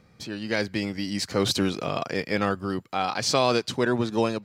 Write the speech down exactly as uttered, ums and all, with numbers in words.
Here, you guys being the East Coasters uh, in our group, uh, I saw that Twitter was going